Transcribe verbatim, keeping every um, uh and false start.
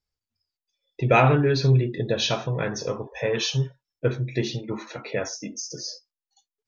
Die wahre Lösung liegt in der Schaffung eines europäischen öffentlichen Luftverkehrsdienstes.